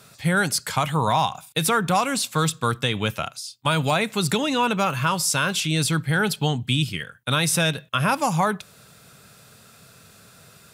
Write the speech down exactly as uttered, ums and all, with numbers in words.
Parents cut her off. It's our daughter's first birthday with us. My wife was going on about how sad she is her parents won't be here. And I said, I have a hard